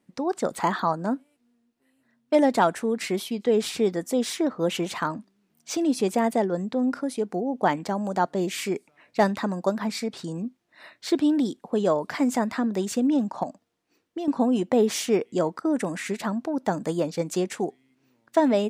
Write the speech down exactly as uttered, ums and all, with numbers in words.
多久才好呢？为了找出持续对视的最适合时长，心理学家在伦敦科学博物馆招募到被试，让他们观看视频。视频里会有看向他们的一些面孔，面孔与被试有各种时长不等的眼神接触，范围